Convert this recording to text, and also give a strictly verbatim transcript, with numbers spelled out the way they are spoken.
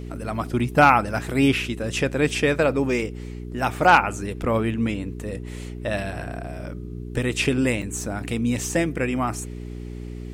della maturità, della crescita, eccetera eccetera, dove la frase probabilmente eh, per eccellenza che mi è sempre rimasta